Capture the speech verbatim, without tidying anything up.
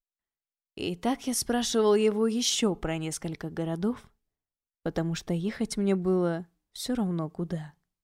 И так я спрашивал его еще про несколько городов, потому что ехать мне было все равно куда.